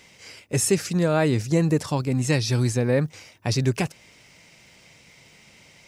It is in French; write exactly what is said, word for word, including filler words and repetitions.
Et ses funérailles viennent d'être organisées à Jérusalem, âgé de quatre